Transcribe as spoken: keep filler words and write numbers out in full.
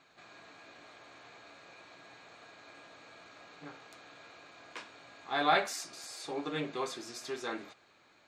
Yeah. I like soldering those resistors and